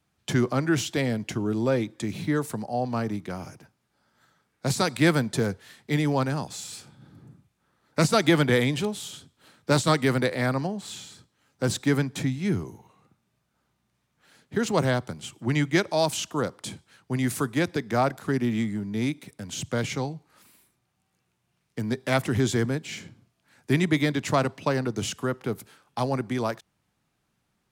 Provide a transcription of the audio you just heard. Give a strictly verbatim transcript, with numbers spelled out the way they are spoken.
to understand, to relate, to hear from Almighty God. That's not given to anyone else. That's not given to angels. That's not given to animals. That's given to you. Here's what happens. When you get off script, when you forget that God created you unique and special in the, after His image, then you begin to try to play under the script of, I want to be like